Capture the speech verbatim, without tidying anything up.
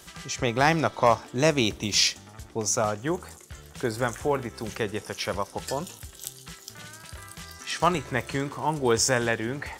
És még Lime-nak a levét is hozzáadjuk. Közben fordítunk egyet a csevapokon. És van itt nekünk angol zellerünk,